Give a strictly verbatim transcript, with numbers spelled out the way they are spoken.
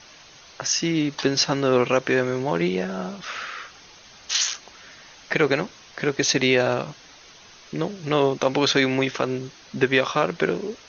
Así pensando rápido de memoria, creo que no. Creo que sería... No, no, tampoco soy muy fan de viajar, pero